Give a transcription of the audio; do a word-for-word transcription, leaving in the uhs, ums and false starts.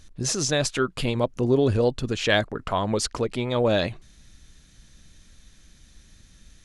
Missus Nestor came up the little hill to the shack where Tom was clicking away.